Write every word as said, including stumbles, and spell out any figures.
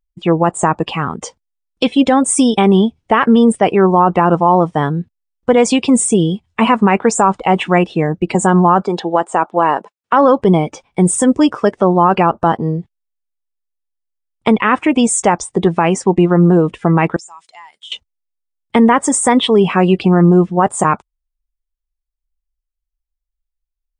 your WhatsApp account. If you don't see any, that means that you're logged out of all of them. But as you can see, I have Microsoft Edge right here because I'm logged into WhatsApp Web. I'll open it and simply click the Logout button. And after these steps, the device will be removed from Microsoft Edge. And that's essentially how you can remove WhatsApp